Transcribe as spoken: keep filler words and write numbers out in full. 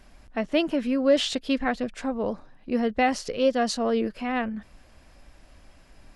I think if you wish to keep out of trouble, you had best aid us all you can.